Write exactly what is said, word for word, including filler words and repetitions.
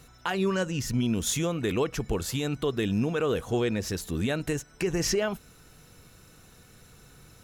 Hay una disminución del ocho por ciento del número de jóvenes estudiantes que desean